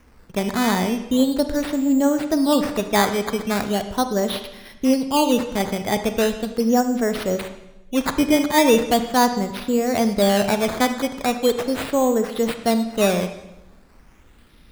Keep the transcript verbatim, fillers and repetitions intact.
Then I, being the person who knows the most of that which is not yet published, being always present at the birth of the young verses, which begin always by fragments here and there of a subject of which the soul is just then filled.